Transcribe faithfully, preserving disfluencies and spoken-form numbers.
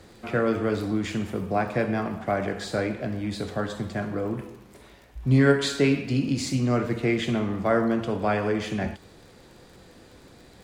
Carol's resolution for the Blackhead Mountain Project site and the use of Heart's Content Road. New York State D E C notification of environmental violation activity.